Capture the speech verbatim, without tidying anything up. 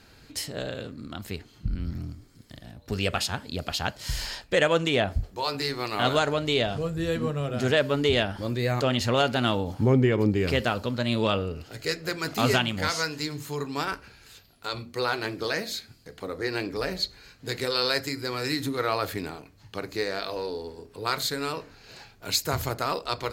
Eh, en fi, podia passar, i ha passat. Pere, bon dia. Bon dia i bona hora. Eduard, bon dia. Bon dia i bona hora. Josep, bon dia. Bon dia. Toni, saludat de nou. Bon dia, bon dia. Què tal, com teniu el, Aquest dematí els ànims? Acaben d'informar en plan anglès, però ben anglès, de que l'Atlètic de Madrid jugarà a la final, perquè l'Arsenal està fatal,